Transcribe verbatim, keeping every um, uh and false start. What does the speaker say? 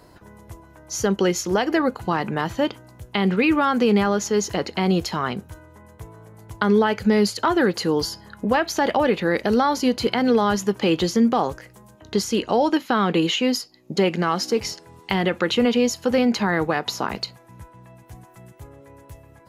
Simply select the required method and rerun the analysis at any time. Unlike most other tools, Website Auditor allows you to analyze the pages in bulk, to see all the found issues, diagnostics, and opportunities for the entire website.